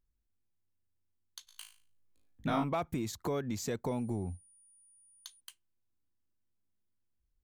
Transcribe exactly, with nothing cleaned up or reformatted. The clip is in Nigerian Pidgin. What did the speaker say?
Na Mbappe score di second goal.